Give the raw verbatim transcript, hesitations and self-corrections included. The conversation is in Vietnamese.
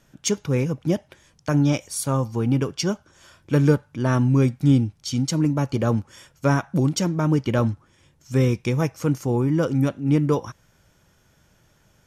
trước thuế hợp nhất tăng nhẹ so với niên độ trước, lần lượt là mười nghìn chín trăm lẻ ba tỷ đồng và bốn trăm ba mươi tỷ đồng. Về kế hoạch phân phối lợi nhuận niên độ